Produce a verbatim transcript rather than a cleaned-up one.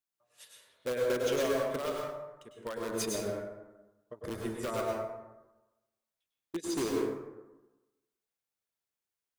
Legge l'opera che poi iniziare a concretizzare. Sì, sì.